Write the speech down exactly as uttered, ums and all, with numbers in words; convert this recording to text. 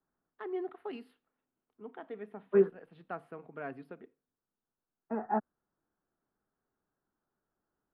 A minha nunca foi isso. Nunca teve essa força, essa agitação com o Brasil, sabia? É, é